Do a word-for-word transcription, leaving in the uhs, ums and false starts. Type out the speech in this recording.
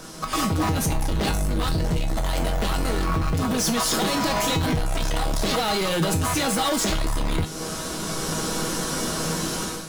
Du hast ihn zum ersten Mal erlebt, eine Angel. Du bist mir schreiend erklären, dass ich aufreihe. Das ist ja sauscheiße.